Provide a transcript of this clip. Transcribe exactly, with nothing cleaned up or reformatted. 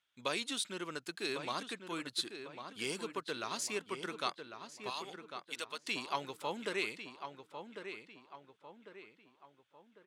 பைஜூஸ் நிறுவனத்துக்கு மார்க்கெட் போயிடுச்சு, ஏகப்பட்ட லாஸ் ஏற்பட்டிருக்கான். இத பத்தி அவங்க ஃபவுண்டரே அவங்க ஃபவுண்டரே அவங்க ஃபவுண்டரே அவங்க ஃபவுண்டரே